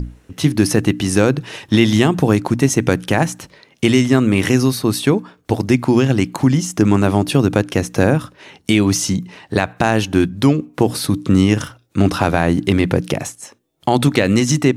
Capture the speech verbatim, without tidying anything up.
de cet épisode, les liens pour écouter ces podcasts et les liens de mes réseaux sociaux pour découvrir les coulisses de mon aventure de podcasteur et aussi la page de dons pour soutenir mon travail et mes podcasts. En tout cas, n'hésitez